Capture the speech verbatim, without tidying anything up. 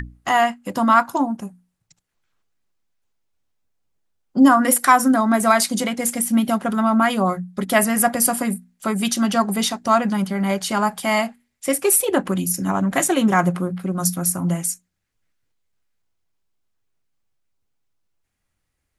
É, retomar a conta. Não, nesse caso não, mas eu acho que o direito ao esquecimento é um problema maior, porque às vezes a pessoa foi, foi vítima de algo vexatório na internet e ela quer ser esquecida por isso, né? Ela não quer ser lembrada por, por uma situação dessa.